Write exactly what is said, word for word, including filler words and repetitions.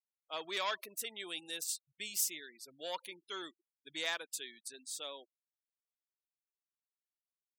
Uh, we are continuing this B-series and walking through the Beatitudes. And so